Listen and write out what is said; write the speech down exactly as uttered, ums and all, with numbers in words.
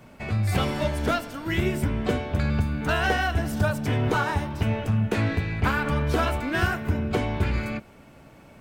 Some folks trust a reason, others trust in light. I don't trust nothing.